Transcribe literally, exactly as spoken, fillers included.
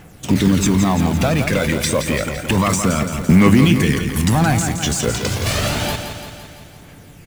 Като национално Дарик радио в София. Това са новините в дванайсет часа.